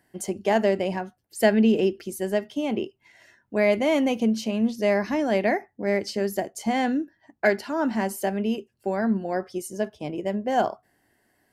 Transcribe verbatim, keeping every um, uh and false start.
Together, they have seventy-eight pieces of candy, where then they can change their highlighter where it shows that Tim or Tom has seventy-four more pieces of candy than Bill.